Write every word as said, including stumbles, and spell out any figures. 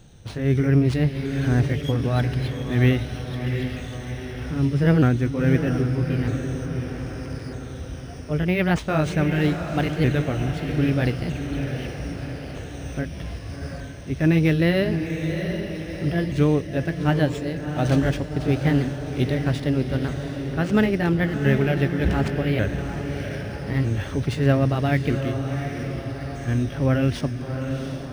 এইগুলোর নিচে এফেক্ট করবো আর কি, মেবি বুঝলাম না যে করে ভিতরে ঢুকবো কি না। অল্টারনেটিভ রাস্তা আছে, আমরা এই বাড়িতে যেতে পারবো না, শিলিগুড়ির বাড়িতে, বাট এখানে গেলে আমরা জো একটা কাজ আছে, কাজ আমরা সব কিছু এখানে এইটাই কাজটা নইতো না। কাজ মানে কিন্তু আমরা রেগুলার যেগুলো কাজ করি আর অ্যান্ড অফিসে যাওয়া, বাবার ডিউটি অ্যান্ড ওভারঅল সব